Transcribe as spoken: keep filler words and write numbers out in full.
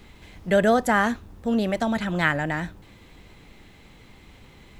โดโดจ๊ะพรุ่งนี้ไม่ต้องมาทำงานแล้วนะ